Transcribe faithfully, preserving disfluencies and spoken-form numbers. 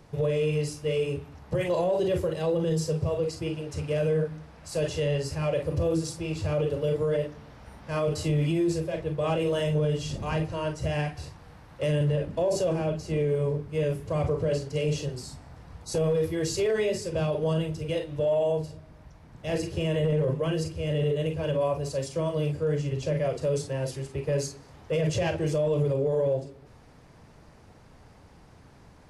ways. They bring all the different elements of public speaking together, such as how to compose a speech, how to deliver it, how to use effective body language, eye contact, and also how to give proper presentations. So if you're serious about wanting to get involved as a candidate or run as a candidate in any kind of office, I strongly encourage you to check out Toastmasters because they have chapters all over the world.